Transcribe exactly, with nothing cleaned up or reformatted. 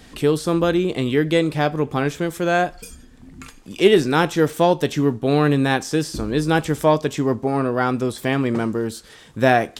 kill somebody and you're getting capital punishment for that, it is not your fault that you were born in that system. It's not your fault that you were born around those family members that